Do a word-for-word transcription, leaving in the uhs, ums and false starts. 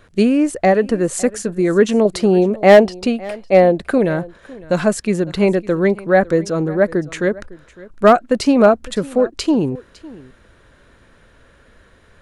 These, added to the six of the original team and Teak and Kuna the Huskies obtained at the Rink Rapids on the record trip, brought the team up to fourteen.